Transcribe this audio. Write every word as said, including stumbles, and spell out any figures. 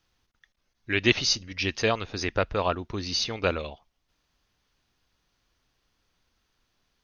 Le déficit budgétaire ne faisait pas peur à l'opposition d'alors.